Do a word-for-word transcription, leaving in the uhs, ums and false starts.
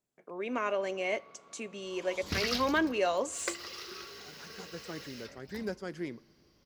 remodeling it to be like a tiny home on wheels. Oh my god, that's my dream, that's my dream, that's my dream.